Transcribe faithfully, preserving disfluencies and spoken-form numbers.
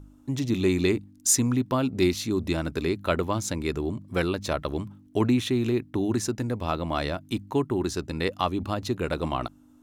ഞ്ച് ജില്ലയിലെ സിംലിപാൽ ദേശീയോദ്യാനത്തിലെ കടുവാസങ്കേതവും വെള്ളച്ചാട്ടവും ഒഡീഷയിലെ ടൂറിസത്തിന്റെ ഭാഗമായ ഇക്കോ ടൂറിസത്തിന്റെ അവിഭാജ്യ ഘടകമാണ്.